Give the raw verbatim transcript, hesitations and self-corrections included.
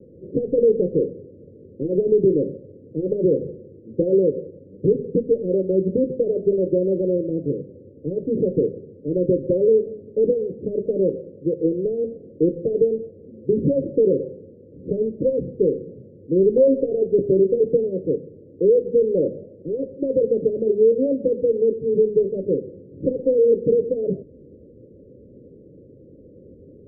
সকলের কাছে আগামী দিনে আমাদের দলের ভিত্তিকে আরো মজবুত করার জন্য জনগণের মাঝে একই সাথে আমাদের দলের এবং সরকারের যে উন্নয়ন উৎপাদন বিশেষ করে সন্ত্রাসকে নির্মূল করার যে পরিকল্পনা আছে এর জন্য আপনাদের কাছে আমার ইউনিয়ন পর্যায়ের নেতৃবৃন্দের কাছে সকলের প্রচার